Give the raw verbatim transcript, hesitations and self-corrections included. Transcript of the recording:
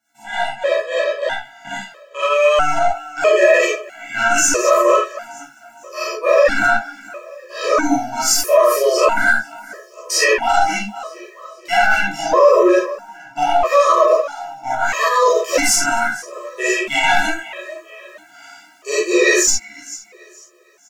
It is